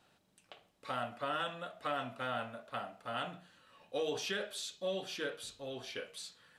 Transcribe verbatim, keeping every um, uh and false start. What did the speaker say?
Pan, pan, pan, pan, pan, pan. All ships, all ships, all ships.